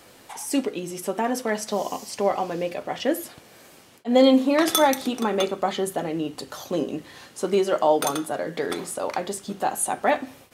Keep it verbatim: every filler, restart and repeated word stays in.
super easy. So that is where I still store all my makeup brushes. And then in here is where I keep my makeup brushes that I need to clean. So these are all ones that are dirty, so I just keep that separate.